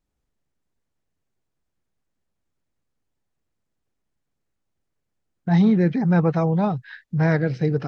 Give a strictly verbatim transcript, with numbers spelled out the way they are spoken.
नहीं देते, मैं बताऊं ना, मैं अगर सही बता